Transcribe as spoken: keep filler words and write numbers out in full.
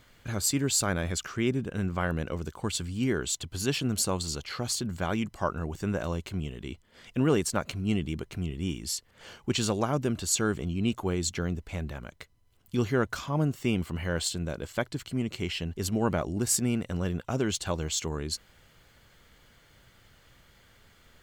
how Cedars-Sinai has created an environment over the course of years to position themselves as a trusted, valued partner within the L A community, and really it's not community but communities, which has allowed them to serve in unique ways during the pandemic. You'll hear a common theme from Hairston that effective communication is more about listening and letting others tell their stories